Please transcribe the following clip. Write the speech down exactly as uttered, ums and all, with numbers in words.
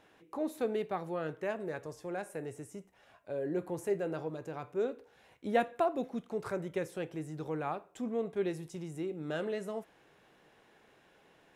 Consommer par voie interne, mais attention là, ça nécessite euh, le conseil d'un aromathérapeute. Il n'y a pas beaucoup de contre-indications avec les hydrolats, tout le monde peut les utiliser, même les enfants.